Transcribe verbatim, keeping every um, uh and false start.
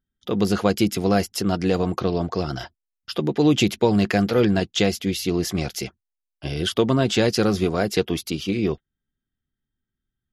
чтобы захватить власть над левым крылом клана, чтобы получить полный контроль над частью силы смерти, и чтобы начать развивать эту стихию